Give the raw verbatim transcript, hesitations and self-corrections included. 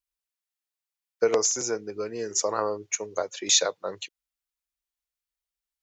به راستی زندگانی انسان هم همچون قطره‌ای شبنم که